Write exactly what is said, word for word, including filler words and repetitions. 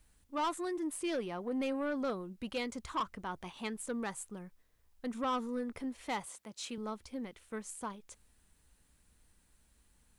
Rosalind and Celia, when they were alone, began to talk about the handsome wrestler, and Rosalind confessed that she loved him at first sight.